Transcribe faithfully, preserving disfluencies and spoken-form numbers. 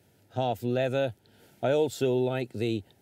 half leather. I also like the